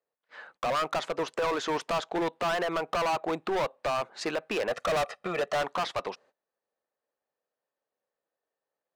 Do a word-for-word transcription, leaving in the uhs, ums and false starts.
Kalankasvatusteollisuus taas kuluttaa enemmän kalaa kuin tuottaa, sillä pienet kalat pyydetään kasvatus.